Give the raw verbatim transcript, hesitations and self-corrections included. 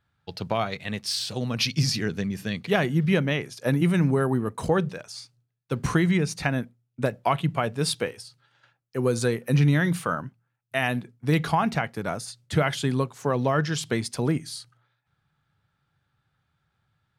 to buy, and it's so much easier than you think. Yeah, you'd be amazed. And even where we record this, the previous tenant that occupied this space, it was an engineering firm, and they contacted us to actually look for a larger space to lease.